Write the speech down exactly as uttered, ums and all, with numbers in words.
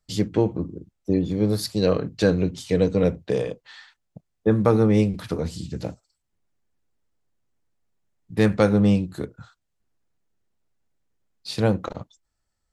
ヒップホップっていう自分の好きなジャンル聞けなくなって、電波組インクとか聞いてた。電波組インク。知らんか？